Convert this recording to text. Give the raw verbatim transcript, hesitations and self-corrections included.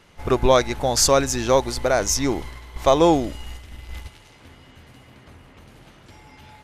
para o blog Consoles e Jogos Brasil. Falou!